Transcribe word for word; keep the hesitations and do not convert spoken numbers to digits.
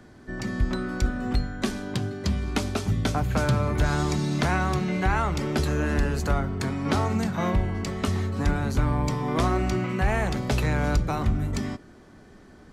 I fell down, down, down into this dark and lonely hole. There was no one there to care about me.